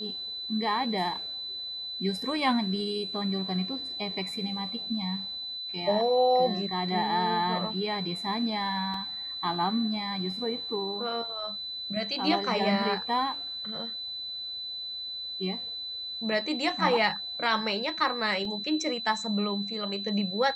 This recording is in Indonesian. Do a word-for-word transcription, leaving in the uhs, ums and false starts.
nggak ada. Justru yang ditonjolkan itu efek sinematiknya, kayak oh, ke gitu. keadaan, iya desanya, alamnya, justru itu. Uh, berarti Kalau dia kayak cerita, uh, ya. Berarti dia kayak ramenya karena mungkin cerita sebelum film itu dibuat